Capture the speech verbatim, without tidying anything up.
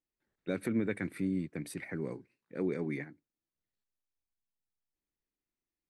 لا الفيلم ده كان فيه تمثيل حلو قوي قوي قوي يعني.